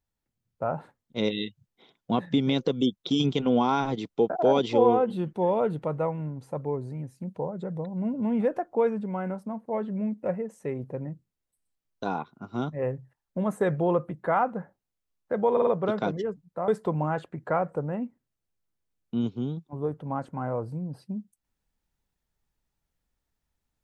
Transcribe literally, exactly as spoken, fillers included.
tá? É, uma pimenta biquinho que não arde, pô, É, pode, ô, pode, pode, para dar um saborzinho assim, pode, é bom. Não, não inventa coisa demais, não, senão foge muito da receita, né? tá, aham, É. Uma cebola picada, cebola branca picadinho. mesmo, tá? Dois tomates picados também, Uhum, uns dois tomates maiorzinhos, assim.